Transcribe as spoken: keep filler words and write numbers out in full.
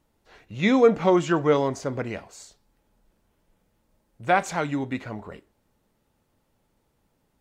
You impose your will on somebody else. That's how you will become great.